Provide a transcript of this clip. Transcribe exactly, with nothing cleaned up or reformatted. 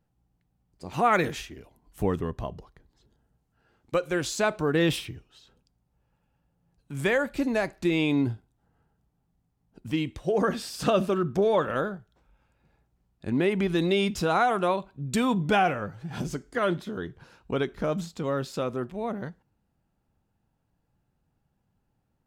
It's a hot issue for the Republicans. But they're separate issues. They're connecting the porous southern border and maybe the need to, I don't know, do better as a country when it comes to our southern border